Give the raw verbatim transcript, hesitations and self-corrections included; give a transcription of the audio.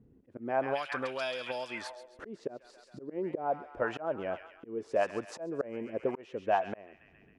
If a man walked in the way of all these precepts, the rain god Parjanya, it was said, would send rain at the wish of that man.